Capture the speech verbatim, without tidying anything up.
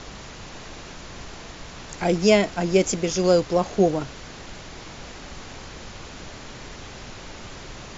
А я, а я тебе желаю плохого.